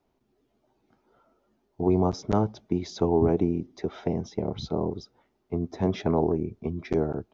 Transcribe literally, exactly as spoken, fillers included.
We must not be so ready to fancy ourselves intentionally injured.